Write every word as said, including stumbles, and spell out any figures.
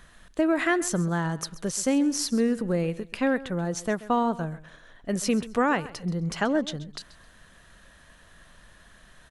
They were handsome lads with the same smooth way that characterized their father, and seemed bright and intelligent.